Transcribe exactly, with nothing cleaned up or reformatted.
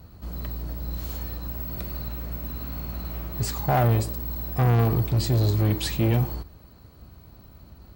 It's highest, uh, we can see the drips here.